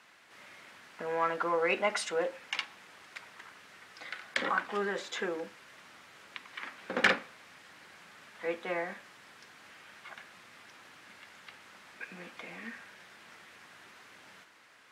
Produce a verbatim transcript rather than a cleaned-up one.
I want to go right next to it. Hot glue this too. Right there. Right there.